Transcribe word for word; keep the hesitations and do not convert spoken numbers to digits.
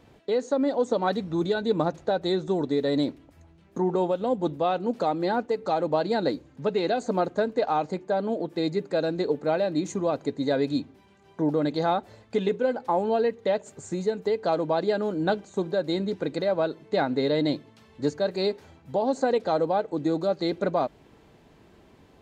इस समय वो समाजिक दूरियां की महत्ता ते जोर दे रहे हैं। ट्रूडो ਵੱਲੋਂ बुधवार ਨੂੰ ਕਾਮਿਆਂ ਤੇ ਕਾਰੋਬਾਰੀਆਂ ਲਈ ਵਧੇਰਾ ਸਮਰਥਨ ਤੇ ਆਰਥਿਕਤਾ ਨੂੰ ਉਤੇਜਿਤ ਕਰਨ ਦੇ ਉਪਰਾਲਿਆਂ ਦੀ ਸ਼ੁਰੂਆਤ ਕੀਤੀ ਜਾਵੇਗੀ। ट्रूडो ने कहा कि लिबरल आने वाले टैक्स सीजन ते कारोबारियां ਨੂੰ नगद सुविधा देने की प्रक्रिया ਵੱਲ ध्यान दे रहे हैं, जिस करके बहुत सारे कारोबार उद्योगों ते प्रभाव